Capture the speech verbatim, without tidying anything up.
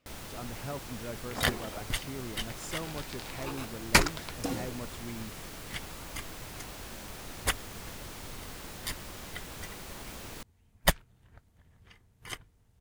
on the health and diversity of our bacteria, and that's so much of how we relate and how much we